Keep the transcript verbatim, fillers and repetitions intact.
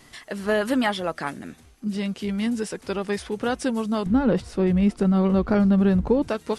w wymiarze lokalnym. Dzięki międzysektorowej współpracy można odnaleźć swoje miejsce na lokalnym rynku. Tak powstał